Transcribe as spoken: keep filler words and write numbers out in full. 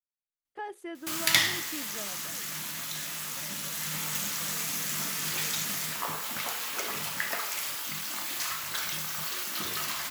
Kasya Durağı'nı iki yüz lirada.